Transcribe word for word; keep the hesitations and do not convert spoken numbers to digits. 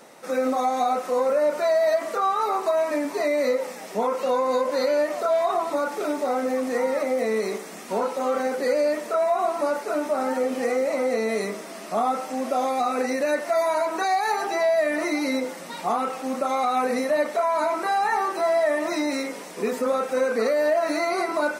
माँ तोरे बेटो बन दे, फोटो बेटो मत बन दे, फोटो रे बेटो मत बन दे। हाँ कुदाली रे काने देड़ी, हाँ कुदाली रे काने देड़ी, रिश्वत भेड़ी मत